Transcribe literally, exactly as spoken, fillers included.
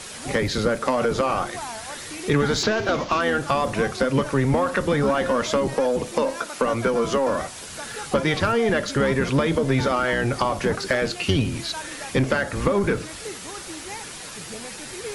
cases that caught his eye. It was a set of iron objects that looked remarkably like our so-called hook from Villa Zorra. But the Italian excavators labeled these iron objects as keys, in fact votive